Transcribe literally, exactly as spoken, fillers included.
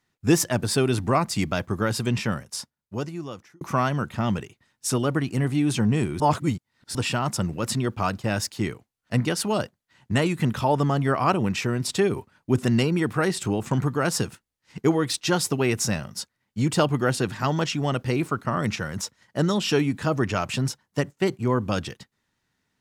This episode is brought to you by Progressive Insurance. Whether you love true crime or comedy, celebrity interviews or news, the shots on what's in your podcast queue. And guess what? Now you can call them on your auto insurance too with the Name Your Price tool from Progressive. It works just the way it sounds. You tell Progressive how much you want to pay for car insurance, and they'll show you coverage options that fit your budget.